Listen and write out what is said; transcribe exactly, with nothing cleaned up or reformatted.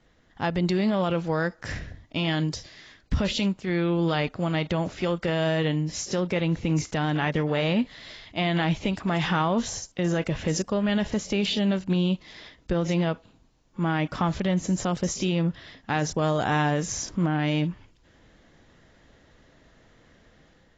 I've been doing a lot of work and pushing through, like, when I don't feel good, and still getting things done either way. And I think my house is like a physical manifestation of me building up my confidence and self-esteem, as well as my